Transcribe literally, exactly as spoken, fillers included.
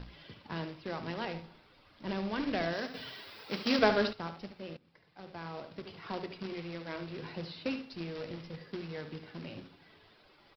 um, throughout my life. And I wonder if you've ever stopped to think about the, how the community around you has shaped you into who you're becoming.